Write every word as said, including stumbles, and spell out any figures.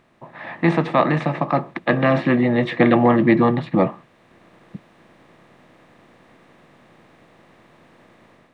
ليست ف... ليس فقط الناس الذين يتكلمون بدون خبرة.